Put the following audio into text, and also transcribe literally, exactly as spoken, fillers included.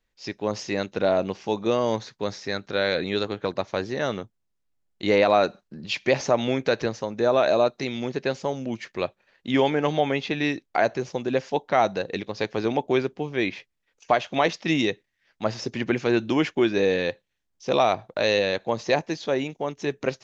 se concentra no fogão, se concentra em outra coisa que ela tá fazendo, e aí ela dispersa muito a atenção dela, ela tem muita atenção múltipla. E homem, normalmente, ele, a atenção dele é focada, ele consegue fazer uma coisa por vez. Faz com maestria. Mas se você pedir pra ele fazer duas coisas, é, sei lá, é, conserta isso aí enquanto você presta